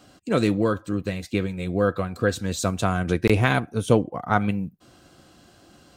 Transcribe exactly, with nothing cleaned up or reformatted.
you know, they work through Thanksgiving, they work on Christmas sometimes. Like they have, so I mean,